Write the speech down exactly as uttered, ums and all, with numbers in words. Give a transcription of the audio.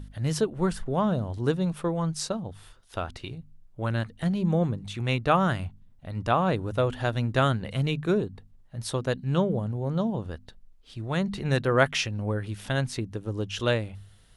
And is it worthwhile living for oneself, thought he, when at any moment you may die, and die without having done any good, and so that no one will know of it? He went in the direction where he fancied the village lay.